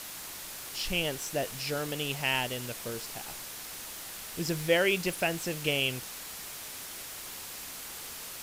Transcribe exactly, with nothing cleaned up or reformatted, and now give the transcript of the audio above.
chance that Germany had in the first half. It was a very defensive game.